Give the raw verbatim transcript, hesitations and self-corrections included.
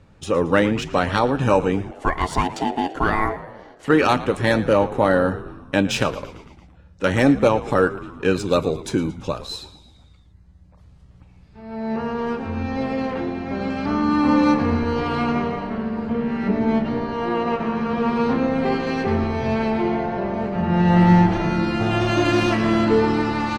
arranged by Howard Helvey for S I T B choir, three-octave handbell choir, and cello. The handbell part is level two plus.